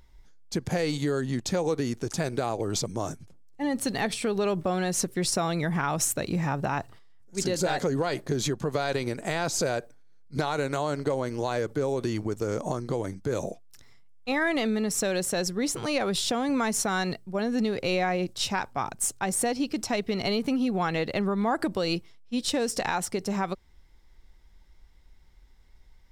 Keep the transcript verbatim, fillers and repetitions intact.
to pay your utility the ten dollars a month. And it's an extra little bonus if you're selling your house that you have that. We That's did exactly that. Right, because you're providing an asset, not an ongoing liability with an ongoing bill. Aaron in Minnesota says, recently I was showing my son one of the new A I chatbots. I said he could type in anything he wanted, and remarkably, he chose to ask it to have a